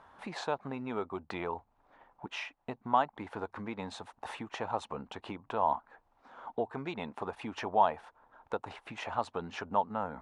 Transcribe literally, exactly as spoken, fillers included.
He certainly knew a good deal, which it might be for the convenience of the future husband to keep dark, or convenient for the future wife that the future husband should not know.